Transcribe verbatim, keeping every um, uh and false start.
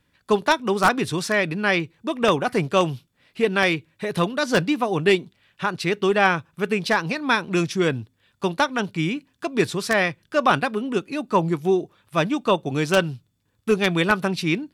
Công tác đấu giá biển số xe đến nay bước đầu đã thành công. Hiện nay, hệ thống đã dần đi vào ổn định, hạn chế tối đa về tình trạng nghẽn mạng đường truyền. Công tác đăng ký, cấp biển số xe cơ bản đáp ứng được yêu cầu nghiệp vụ và nhu cầu của người dân. Từ ngày mười lăm tháng chín,